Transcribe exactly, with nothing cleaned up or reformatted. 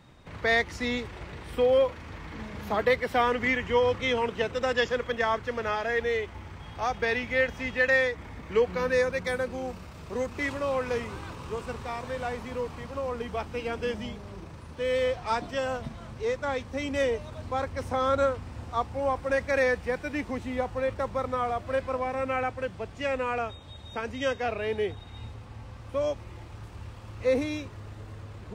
Pack ਸੀ। ਸੋ ਸਾਡੇ ਕਿਸਾਨ ਵੀਰ ਜੋ ਕਿ ਹੁਣ ਜਿੱਤ ਦਾ ਜਸ਼ਨ ਪੰਜਾਬ 'ਚ ਮਨਾ ਰਹੇ ਨੇ, ਆਹ ਬੈਰੀਕੇਡ ਸੀ ਜਿਹੜੇ ਲੋਕਾਂ ਦੇ ਉਹਦੇ ਕਹਿਣ ਨੂੰ ਰੋਟੀ ਬਣਾਉਣ ਲਈ ਜੋ ਸਰਕਾਰ ਨੇ ਲਾਈ ਸੀ, ਰੋਟੀ ਬਣਾਉਣ ਲਈ ਵਰਤੇ ਜਾਂਦੇ ਸੀ। ਤੇ ਅੱਜ ਇਹ ਤਾਂ ਇੱਥੇ ਹੀ ਨੇ, ਪਰ ਕਿਸਾਨ ਆਪੋ ਆਪਣੇ ਘਰੇ ਜਿੱਤ ਦੀ ਖੁਸ਼ੀ ਆਪਣੇ ਟੱਬਰ ਨਾਲ, ਆਪਣੇ ਪਰਿਵਾਰਾਂ ਨਾਲ, ਆਪਣੇ ਬੱਚਿਆਂ ਨਾਲ ਸਾਂਝੀਆਂ ਕਰ ਰਹੇ ਨੇ। ਸੋ ਇਹੀ